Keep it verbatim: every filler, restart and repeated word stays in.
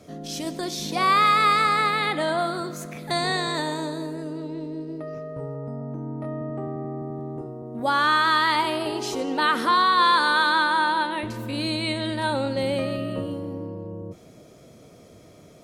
Should the shadows come, why should my heart feel lonely?